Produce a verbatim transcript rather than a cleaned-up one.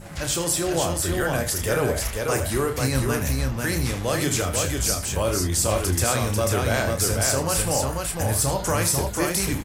Essentials you'll want for your next getaway, like European linen, premium luggage options, buttery soft Italian leather bags, and so much more. And it's all priced at fifty